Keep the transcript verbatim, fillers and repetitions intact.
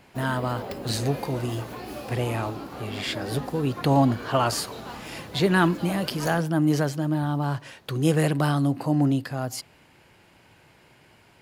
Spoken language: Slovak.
Náva zvukový prejav Ježiša, zvukový tón hlasu. Že nám nejaký záznam nezaznamenáva tú neverbálnu komunikáciu.